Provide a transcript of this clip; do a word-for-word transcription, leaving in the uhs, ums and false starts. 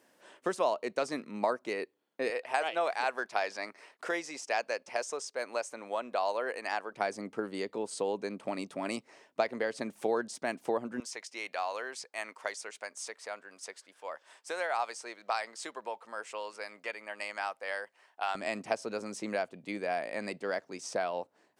First of all, it doesn't market. It has right. no advertising. Crazy stat that Tesla spent less than one dollar in advertising per vehicle sold in twenty twenty. By comparison, Ford spent four hundred sixty-eight dollars and Chrysler spent six hundred sixty-four dollars. So they're obviously buying Super Bowl commercials and getting their name out there. Um, and Tesla doesn't seem to have to do that, and they directly sell